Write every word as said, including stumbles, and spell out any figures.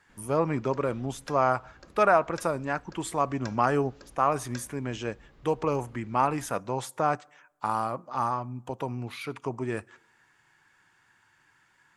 veľmi dobré mužstvá, ktoré ale predsa nejakú tú slabinu majú. Stále si myslíme, že do play-off by mali sa dostať a, a potom už všetko bude